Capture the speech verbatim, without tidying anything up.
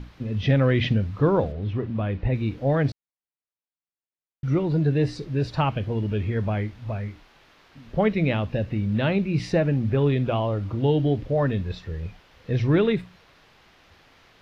A Generation of Girls, written by Peggy Orenstein, drills into this this topic a little bit here by by pointing out that the ninety-seven billion dollar global porn industry is really